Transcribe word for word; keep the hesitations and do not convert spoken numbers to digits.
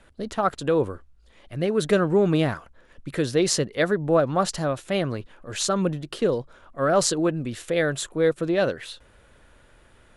They talked it over, and they was going to rule me out, because they said every boy must have a family or somebody to kill, or else it wouldn't be fair and square for the others.